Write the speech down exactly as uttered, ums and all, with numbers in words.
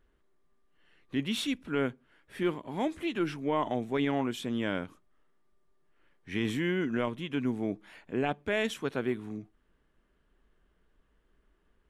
Les disciples furent remplis de joie en voyant le Seigneur. Jésus leur dit de nouveau, « La paix soit avec vous. »